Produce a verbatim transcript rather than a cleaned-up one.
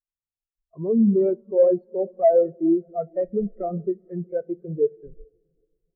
Among Mayor Troy's top priorities are tackling transit and traffic congestion.